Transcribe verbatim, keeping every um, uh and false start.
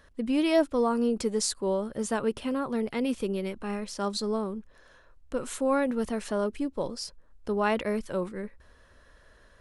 The beauty of belonging to this school is that we cannot learn anything in it by ourselves alone, but for and with our fellow pupils, the wide earth over.